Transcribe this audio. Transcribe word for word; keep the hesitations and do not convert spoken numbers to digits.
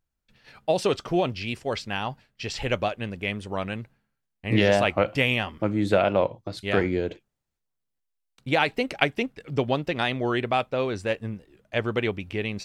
Also, it's cool on GeForce Now. Just hit a button and the game's running. And you're yeah, just like, I, damn. I've used that a lot. That's yeah. pretty good. Yeah, I think I think the one thing I'm worried about, though, is that in, everybody will be getting